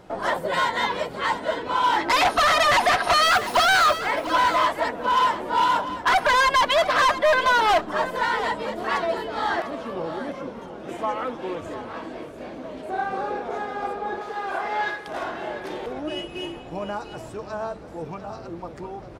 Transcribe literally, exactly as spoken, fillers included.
أسرانا بيتحدى الموت. ارفع راسك فوق فوق. ارفع راسك فوق فوق. أسرانا بيتحدى الموت. أسرانا بيتحدى الموت. مشوا هون مشوا. اطلع عنكم هنا السؤال وهنا المطلوب.